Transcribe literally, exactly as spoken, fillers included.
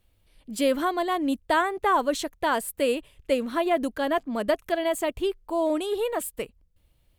जेव्हा मला नितांत आवश्यकता असते तेव्हा या दुकानात मदत करण्यासाठी कोणीही नसते.